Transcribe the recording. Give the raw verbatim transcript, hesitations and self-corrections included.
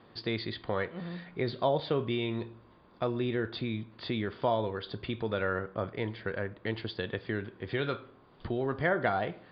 Stacy's point, mm-hmm. is also being a leader to to your followers, to people that are of inter- uh, interested. If you're if you're the pool repair guy,